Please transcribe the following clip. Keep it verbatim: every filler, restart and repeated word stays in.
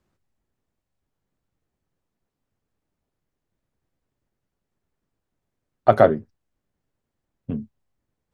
明るい。うん。